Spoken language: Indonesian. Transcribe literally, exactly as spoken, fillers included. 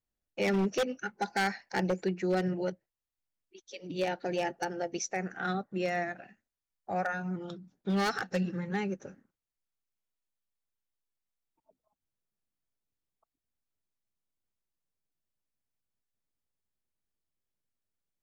Ya mungkin apakah ada tujuan buat bikin dia kelihatan lebih stand out biar orang ngeh atau gimana gitu.